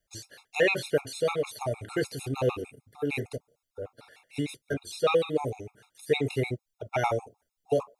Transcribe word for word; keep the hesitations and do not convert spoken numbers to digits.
I have spent so much time, Christopher Nolan, brilliant director, he spent so long thinking about what